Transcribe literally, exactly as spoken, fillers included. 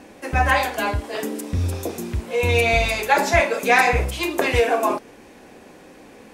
Гадаю над tym, dlaczego, ja, kim byli Romowie.